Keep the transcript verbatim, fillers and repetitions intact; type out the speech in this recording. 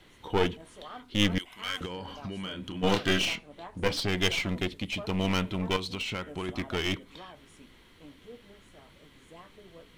hogy hívjuk meg a Momentumot, és beszélgessünk egy kicsit a Momentum gazdaságpolitikai